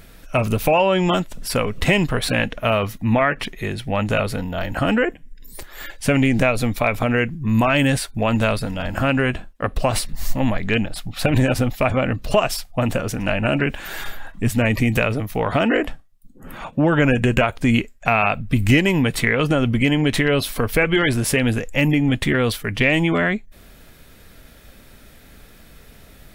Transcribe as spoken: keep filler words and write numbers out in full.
of the following month. So ten percent of March is one thousand nine hundred. seventeen thousand five hundred minus one thousand nine hundred, or plus, oh my goodness, seventeen thousand five hundred plus one thousand nine hundred is nineteen thousand four hundred. We're going to deduct the uh, beginning materials. Now the beginning materials for February is the same as the ending materials for January.